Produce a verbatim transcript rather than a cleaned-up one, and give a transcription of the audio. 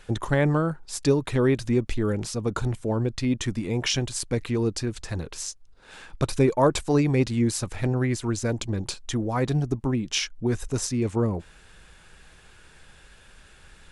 and Cranmer still carried the appearance of a conformity to the ancient speculative tenets. But they artfully made use of Henry's resentment to widen the breach with the See of Rome.